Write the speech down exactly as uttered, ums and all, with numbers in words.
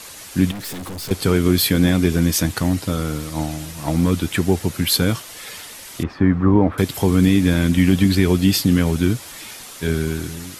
Le Duke, c'est un concept révolutionnaire des années cinquante euh, en, en mode turbopropulseur. Et ce hublot, en fait, provenait d'un, du Leduc zéro dix numéro deux, euh,